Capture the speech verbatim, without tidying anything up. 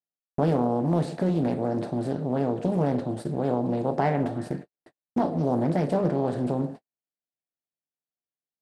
我有墨西哥裔美国人同事，我有中国人同事，我有美国白人同事。那我们在交流的过程中，